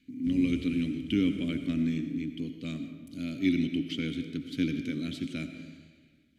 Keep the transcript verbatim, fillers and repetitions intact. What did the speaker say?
on löytänyt jonkun työpaikan, niin, niin tuota, ää, ilmoituksen ja sitten selvitellään sitä